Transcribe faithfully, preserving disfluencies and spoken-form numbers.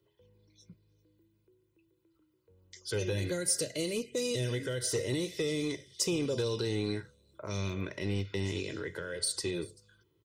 So in then, regards to anything? In regards to anything, team building, um, anything in regards to